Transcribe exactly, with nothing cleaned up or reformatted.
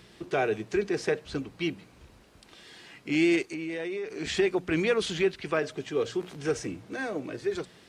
de trinta e sete por cento do P I B, e, e aí chega o primeiro sujeito que vai discutir o assunto e diz assim, não, mas veja,